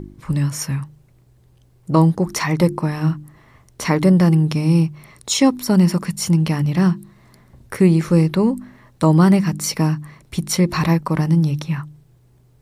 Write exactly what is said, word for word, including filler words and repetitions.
보내왔어요. 넌 꼭 잘 될 거야. 잘 된다는 게 취업선에서 그치는 게 아니라 그 이후에도 너만의 가치가 빛을 발할 거라는 얘기야.